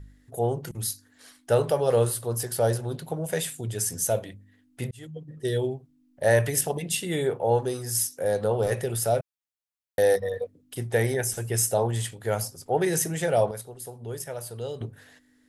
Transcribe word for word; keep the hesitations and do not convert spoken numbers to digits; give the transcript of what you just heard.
encontros, tanto amorosos quanto sexuais, muito como um fast food, assim, sabe? Pediu, obteu, é, principalmente homens é, não héteros, sabe? Que tem essa questão de, tipo, que as- homens assim no geral, mas quando são dois se relacionando.